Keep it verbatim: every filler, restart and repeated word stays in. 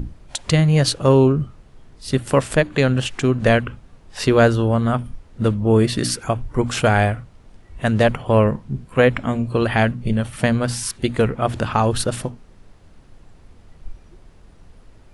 ten years old, she perfectly understood that she was one of the voices of Brookshire, and that her great-uncle had been a famous Speaker of the House of